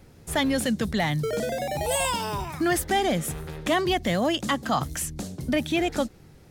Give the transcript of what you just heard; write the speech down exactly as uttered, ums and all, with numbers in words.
años en tu plan. Yeah. No esperes. Cámbiate hoy a Cox. Requiere Cox.